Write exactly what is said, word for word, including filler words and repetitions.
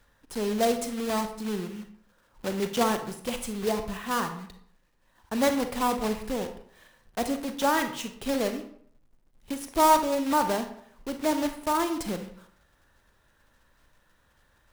till late in the afternoon, when the giant was getting the upper hand, and then the cowboy thought that if the giant should kill him, his father and mother would never find him.